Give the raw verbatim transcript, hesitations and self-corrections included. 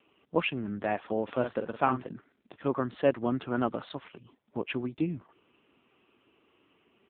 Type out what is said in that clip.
Washing them, therefore, first at the fountain, the pilgrims said one to another softly, "What shall we do?"